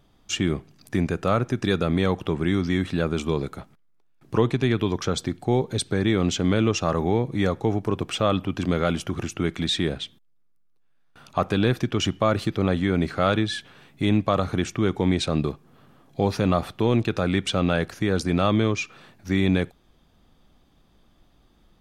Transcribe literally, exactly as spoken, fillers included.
την Τετάρτη τριάντα μία Οκτωβρίου δύο χιλιάδες δώδεκα. Πρόκειται για το δοξαστικό εσπερίων σε μέλος αργό Ιακώβου πρωτοψάλτου της Μεγάλης του Χριστού Εκκλησίας. Ατελεύτητος υπάρχει των Αγίων η χάρις, ειν παρά Χριστού εκομίσαντο. Όθεν αυτόν και τα λείψανα εκθείας δυνάμεως, διεινε